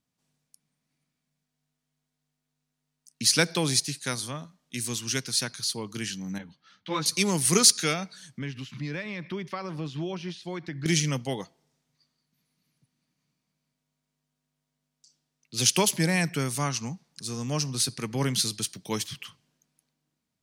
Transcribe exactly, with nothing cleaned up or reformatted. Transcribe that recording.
И след този стих казва, и възложете всяка своя грижа на Него. Тоест има връзка между смирението и това да възложиш своите грижи на Бога. Защо смирението е важно? За да можем да се преборим с безпокойството.